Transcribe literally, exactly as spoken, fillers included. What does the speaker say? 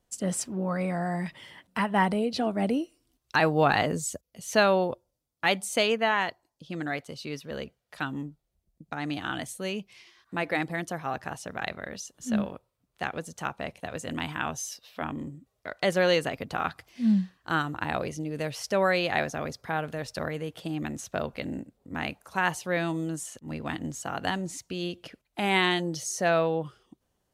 justice warrior at that age already? I was. So I'd say that human rights issues really come by me honestly. My grandparents are Holocaust survivors. So mm. that was a topic that was in my house from as early as I could talk. Mm. Um, I always knew their story. I was always proud of their story. They came and spoke in my classrooms. We went and saw them speak. And so